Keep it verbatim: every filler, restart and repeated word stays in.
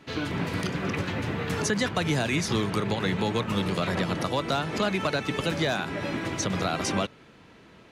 Sejak pagi hari, seluruh gerbong dari Bogor menuju ke arah Jakarta Kota telah dipadati pekerja. Sementara arah sebaliknya